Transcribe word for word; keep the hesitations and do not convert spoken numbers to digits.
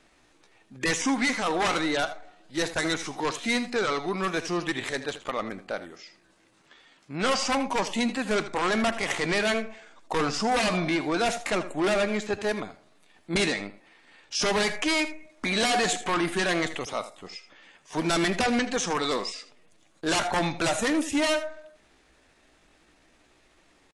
de su vieja guardia y hasta en el subconsciente de algunos de sus dirigentes parlamentarios. No son conscientes del problema que generan con su ambigüedad calculada en este tema. Miren, ¿sobre qué pilares proliferan estos actos? Fundamentalmente sobre dos: la complacencia